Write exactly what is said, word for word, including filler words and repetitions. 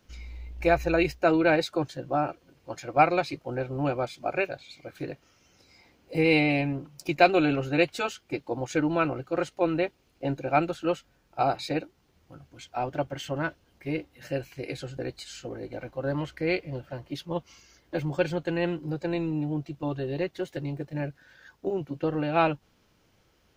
que hace la dictadura es conservar, conservarlas y poner nuevas barreras, se refiere, eh, quitándole los derechos que como ser humano le corresponde, entregándoselos a ser, bueno, pues a otra persona que ejerce esos derechos sobre ella. Recordemos que en el franquismo las mujeres no tenían, no tenían ningún tipo de derechos, tenían que tener un tutor legal